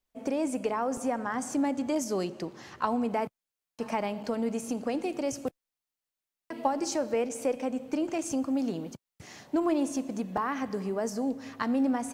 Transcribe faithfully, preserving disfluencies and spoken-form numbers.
treze graus e a máxima de dezoito. A umidade ficará em torno de cinquenta e três por cento. Pode chover cerca de trinta e cinco milímetros. No município de Barra do Rio Azul, a mínima